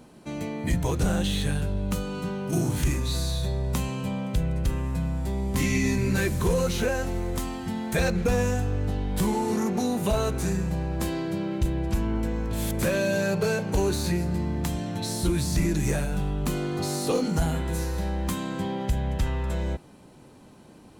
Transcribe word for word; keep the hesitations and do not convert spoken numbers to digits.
Mi Podlasia увіз, і не кожен тебе турбувати. В тебе осінь, сузір'я, сонат.